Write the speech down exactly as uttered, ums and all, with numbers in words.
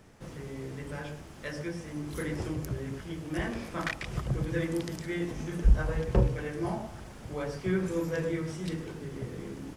les, les pages. Est-ce que c'est une collection que vous avez prise vous-même, enfin, que vous avez constituée juste avec le prélèvement, ou est-ce que vous aviez aussi des, des